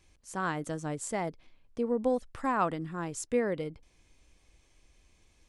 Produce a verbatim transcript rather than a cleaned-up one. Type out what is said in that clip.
Besides, as I said, they were both proud and high-spirited.